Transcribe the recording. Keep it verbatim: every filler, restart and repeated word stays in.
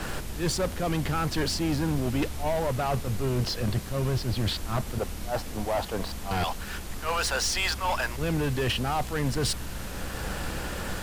This upcoming concert season will be all about the boots, and Tecovas is your stop for the best in Western style. Tecovas has seasonal and limited edition offerings this